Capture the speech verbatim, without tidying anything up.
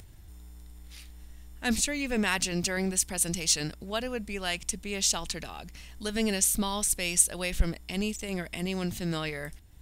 I'm sure you've imagined during this presentation what it would be like to be a shelter dog, living in a small space away from anything or anyone familiar,